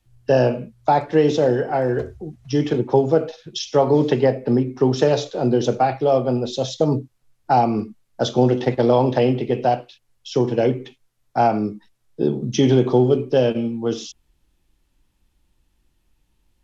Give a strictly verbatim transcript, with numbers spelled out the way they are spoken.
the factories are, are, due to the COVID, struggle to get the meat processed, and there's a backlog in the system. Um, it's going to take a long time to get that sorted out. Um, due to the COVID, um, was